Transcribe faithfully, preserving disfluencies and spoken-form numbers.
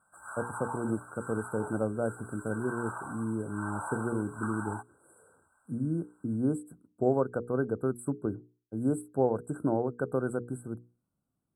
Это сотрудник, который стоит на раздаче, контролирует и э, сервирует блюда. И есть повар, который готовит супы. Есть повар-технолог, который записывает